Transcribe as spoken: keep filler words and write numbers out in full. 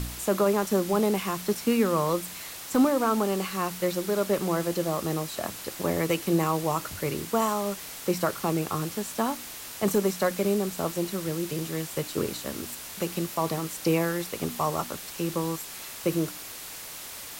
So going on to one and a half to two-year-olds, somewhere around one and a half, there's a little bit more of a developmental shift where they can now walk pretty well. They start climbing onto stuff. And so they start getting themselves into really dangerous situations. They can fall down stairs. They can fall off of tables. They can